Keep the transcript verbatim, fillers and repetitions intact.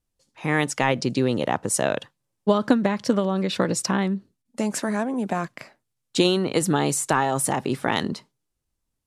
Parents' Guide to Doing It episode. Welcome back to The Longest Shortest Time. Thanks for having me back. Jane is my style-savvy friend.